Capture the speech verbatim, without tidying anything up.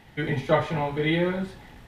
do instructional videos